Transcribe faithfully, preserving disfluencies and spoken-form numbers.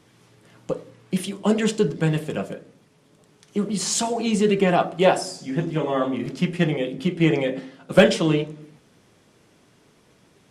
But if you understood the benefit of it, it would be so easy to get up. Yes, you hit the alarm, you keep hitting it, you keep hitting it. Eventually,